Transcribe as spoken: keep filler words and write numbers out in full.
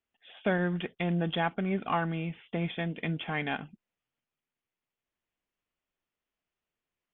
served in the Japanese Army stationed in China.